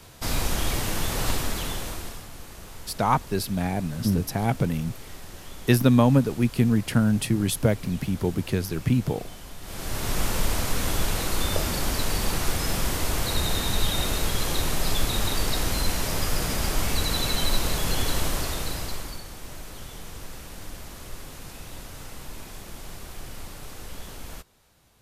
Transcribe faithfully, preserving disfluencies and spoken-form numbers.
stop this madness mm. that's happening is the moment that we can return to respecting people because they're people.